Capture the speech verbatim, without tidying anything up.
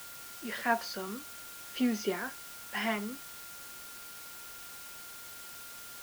uchafswm, ffiwsia, pen,